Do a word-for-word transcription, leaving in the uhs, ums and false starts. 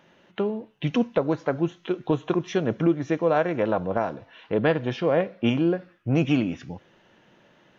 di tutta questa costruzione plurisecolare che è la morale. Emerge cioè il nichilismo.